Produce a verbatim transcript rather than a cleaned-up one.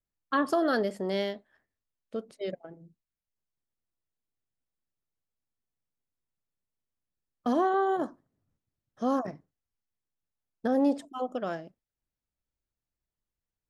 あ、そうなんですね。どちらに？ああ、はい。何日間くらい？